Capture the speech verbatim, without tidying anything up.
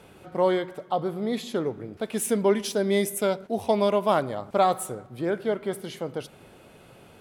Projekt Aby w mieście Lublin. Takie symboliczne miejsce uhonorowania pracy Wielkiej Orkiestry Świątecznej.